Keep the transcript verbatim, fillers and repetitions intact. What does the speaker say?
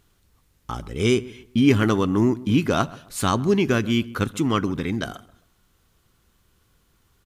ಆದರೆ ಈ ಹಣವನ್ನು ಈಗ ಸಾಬೂನಿಗಾಗಿ ಖರ್ಚು ಮಾಡುವುದರಿಂದ